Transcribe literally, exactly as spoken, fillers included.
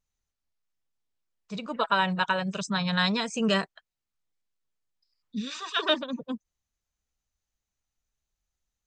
Jadi gue bakalan bakalan terus nanya-nanya sih nggak.